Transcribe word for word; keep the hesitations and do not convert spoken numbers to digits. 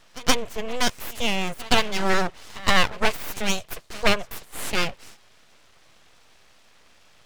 into next year's annual uh, West Street Plant Show.